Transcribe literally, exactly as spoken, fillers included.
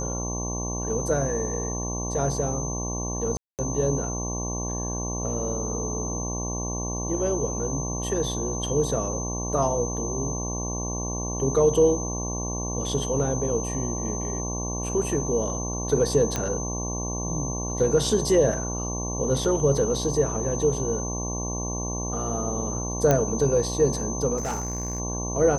留在家乡、留在身边的。嗯，因为我们确实从小到读读高中，我是从来没有去出去过这个县城。嗯，整个世界，我的生活整个世界好像就是，呃，在我们这个县城这么大。偶然